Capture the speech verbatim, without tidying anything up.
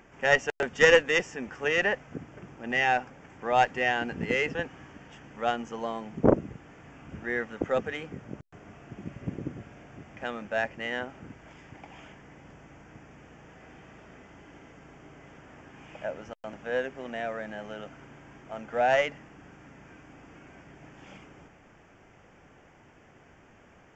Okay, so we've jetted this and cleared it. We're now right down at the easement, which runs along the rear of the property. Coming back now. That was on the vertical, now we're in a little on grade.